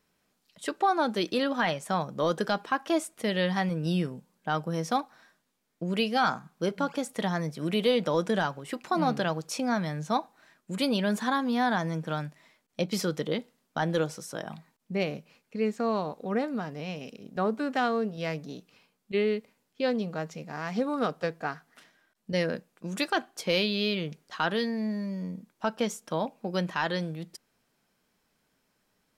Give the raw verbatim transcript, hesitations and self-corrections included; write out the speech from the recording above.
슈퍼너드 일 화에서 너드가 팟캐스트를 하는 이유라고 해서 우리가 왜 팟캐스트를 하는지, 우리를 너드라고 슈퍼너드라고 음. 칭하면서 우린 이런 사람이야 라는 그런 에피소드를 만들었었어요. 네, 그래서 오랜만에 너드다운 이야기를 희연님과 제가 해보면 어떨까? 네, 우리가 제일 다른 팟캐스터 혹은 다른 유튜브